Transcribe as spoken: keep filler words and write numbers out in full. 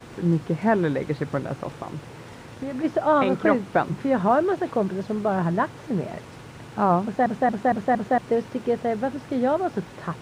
mycket hellre lägger sig på den där soffan. Jag blir så avundsjuk, för jag har en massa kompisar som bara har lagt sig ner. Ja. Och sen, och sen, och sen, och sen, och sen, och sen, och sen tycker jag så här, varför ska jag vara så tapp?